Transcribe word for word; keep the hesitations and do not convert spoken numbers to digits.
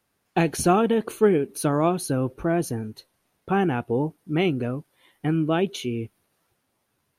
Exotic fruits are also present: pineapple, mango, and lychee.